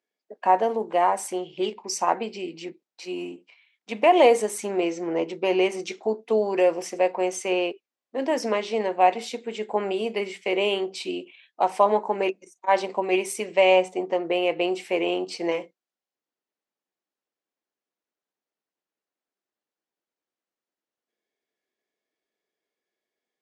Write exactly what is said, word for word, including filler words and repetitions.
Cada lugar, assim, rico, sabe, de, de, de, de beleza, assim mesmo, né? De beleza, de cultura, você vai conhecer... Meu Deus, imagina, vários tipos de comida diferente, a forma como eles agem, como eles se vestem também é bem diferente, né?